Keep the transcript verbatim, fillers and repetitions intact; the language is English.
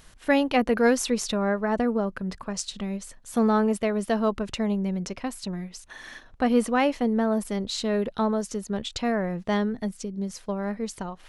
Frank at the grocery store rather welcomed questioners, so long as there was the hope of turning them into customers. But his wife and Millicent showed almost as much terror of them as did Miss Flora herself.